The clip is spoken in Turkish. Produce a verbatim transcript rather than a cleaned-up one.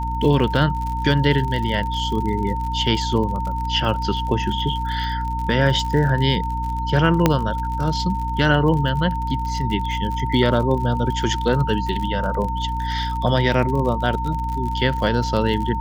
doğrudan gönderilmeli yani Suriye'ye, şeysiz olmadan, şartsız, koşulsuz. Veya işte hani yararlı olanlar kalsın, yararlı olmayanlar gitsin diye düşünüyorum. Çünkü yararlı olmayanların çocuklarına da bize bir yararı olmayacak. Ama yararlı olanlar da bu ülkeye fayda sağlayabilir